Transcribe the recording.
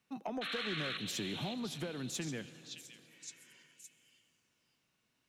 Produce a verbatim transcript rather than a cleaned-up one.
Almost every American city, homeless veterans sitting there.